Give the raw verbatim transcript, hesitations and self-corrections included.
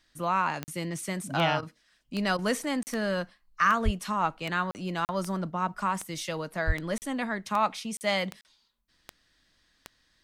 lives in the sense yeah. of, you know, listening to Ali talk. And I, you know, I was on the Bob Costas show with her and listening to her talk. She said,